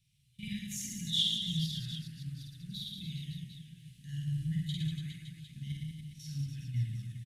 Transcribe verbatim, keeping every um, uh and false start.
It's a shooting star that was first created that a meteorite made somewhere nearby.